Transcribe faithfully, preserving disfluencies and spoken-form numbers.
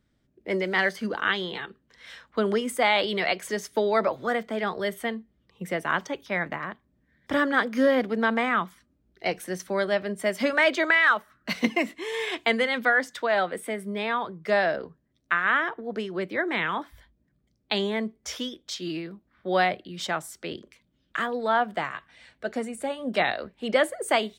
And it matters who I am. When we say, you know, Exodus four, but what if they don't listen? He says, I'll take care of that. But I'm not good with my mouth. Exodus four eleven says, who made your mouth? And then in verse twelve, it says, now go. I will be with your mouth and teach you what you shall speak. I love that because he's saying go. He doesn't say